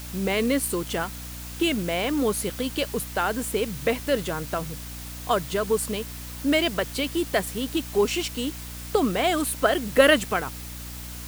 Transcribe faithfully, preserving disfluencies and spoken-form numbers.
मैंने सोचा कि मैं मौसीकी के उस्ताद से बेहतर जानता हूँ और जब उसने मेरे बच्चे की तस्हीह की कोशिश की तो मैं उस पर गरज पड़ा।